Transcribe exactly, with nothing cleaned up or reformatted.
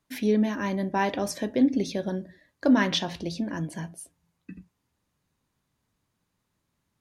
vielmehr einen weitaus verbindlicheren, gemeinschaftlichen Ansatz.